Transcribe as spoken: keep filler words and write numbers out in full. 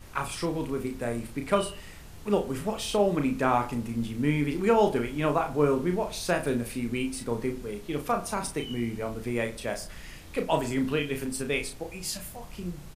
I've struggled with it, Dave, because look, we've watched so many dark and dingy movies. We all do it, you know, that world. We watched Seven a few weeks ago, didn't we? You know, fantastic movie on the V H S. Obviously completely different to this, but it's a fucking